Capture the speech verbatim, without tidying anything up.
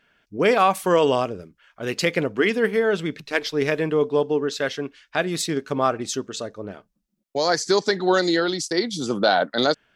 Way off for a lot of them. Are they taking a breather here as we potentially head into a global recession? How do you see the commodity supercycle now? Well, I still think we're in the early stages of that. Unless